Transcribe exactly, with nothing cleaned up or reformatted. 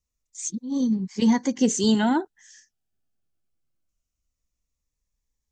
Sí, fíjate que sí, ¿no?